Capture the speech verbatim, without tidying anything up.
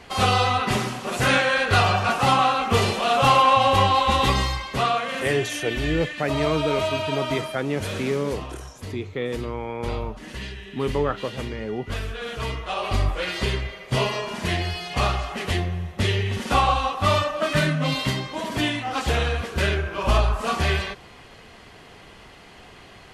El sonido español de los últimos diez años, tío, dije no... Muy pocas cosas me gustan.